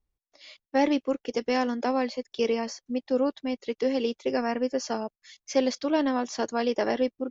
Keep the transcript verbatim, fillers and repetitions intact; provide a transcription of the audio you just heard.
Värvipurkide peal on tavaliselt kirjas, mitu ruutmeetrit ühe liitriga värvida saab. Sellest tulenevalt saad valida värvipurgi